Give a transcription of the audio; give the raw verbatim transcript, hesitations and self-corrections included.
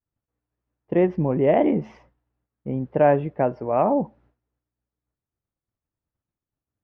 Três mulheres? em traje casual?